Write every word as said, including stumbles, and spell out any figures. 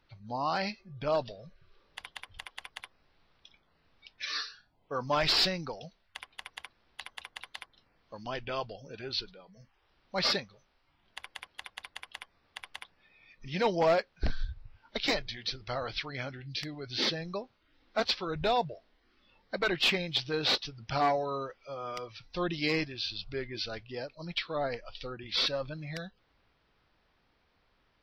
my double or my single or my double, it is a double, my single. And you know what? I can't do to the power of three hundred two with a single. That's for a double. I better change this to the power of thirty-eight is as big as I get. Let me try a thirty-seven here.